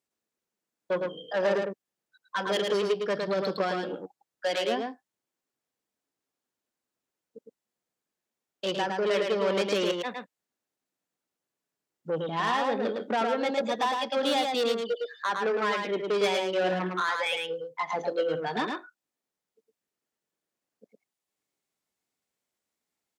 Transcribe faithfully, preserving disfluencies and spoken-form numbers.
तो अगर अगर कोई दिक्कत हुआ तो कौन करेगा? एक आध तो लड़के होने चाहिए ना। बेटा मतलब प्रॉब्लम है तो बता के थोड़ी आती है कि आप लोग वहाँ ट्रिप पे जाएँगे और हम आ जाएँगे, ऐसा तो नहीं होता ना?